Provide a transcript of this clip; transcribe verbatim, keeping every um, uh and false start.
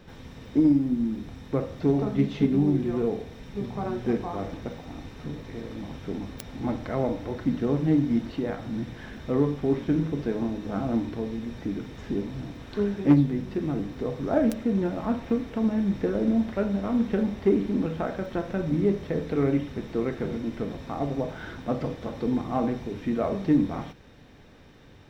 il quattordici luglio del quarantaquattro, erano, insomma, mancavano pochi giorni ai dieci anni, allora forse mi potevano dare un po' di litigazione. Invece. E invece mi ha detto, lei signora, assolutamente, lei non prenderà un centesimo, sa che è stata via, eccetera. L'ispettore che è venuto da Padova mi ha trattato male, così l'alto in basso.